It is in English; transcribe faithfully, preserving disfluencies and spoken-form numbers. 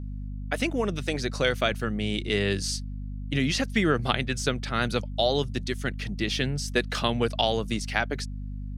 I think one of the things that clarified for me is, you know, you just have to be reminded sometimes of all of the different conditions that come with all of these CAPEX.